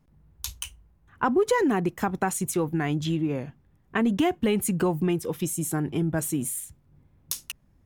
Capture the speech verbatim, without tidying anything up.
Abuja na the capital city of Nigeria and e get plenty government offices and embassies.